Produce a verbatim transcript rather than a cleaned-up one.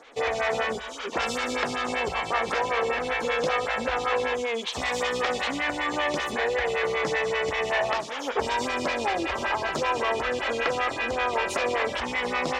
I'm gonna rip it up now, so